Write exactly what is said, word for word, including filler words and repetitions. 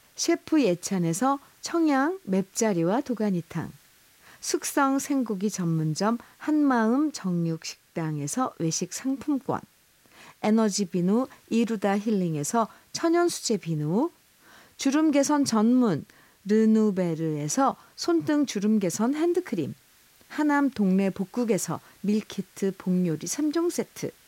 셰프 예찬에서 청양 맵자리와 도가니탕, 숙성 생고기 전문점 한마음 정육식당에서 외식 상품권, 에너지 비누 이루다 힐링에서 천연수제 비누, 주름 개선 전문 르누베르에서 손등 주름 개선 핸드크림, 하남 동네 복국에서 밀키트 복요리 삼 종 세트,